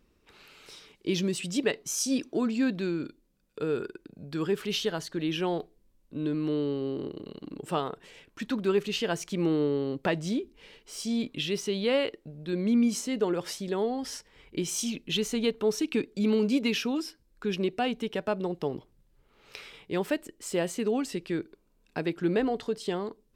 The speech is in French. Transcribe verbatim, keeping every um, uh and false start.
Et je me suis dit, bah, si au lieu de, euh, de réfléchir à ce que les gens ne m'ont... Enfin, plutôt que de réfléchir à ce qu'ils m'ont pas dit, si j'essayais de m'immiscer dans leur silence et si j'essayais de penser qu'ils m'ont dit des choses que je n'ai pas été capable d'entendre. Et en fait, c'est assez drôle, c'est que avec le même entretien,